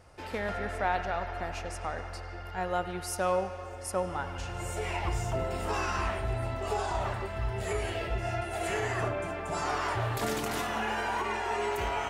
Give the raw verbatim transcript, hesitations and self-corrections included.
Take care of your fragile, precious heart. I love you so, so much. Six, five, four, three, two, one.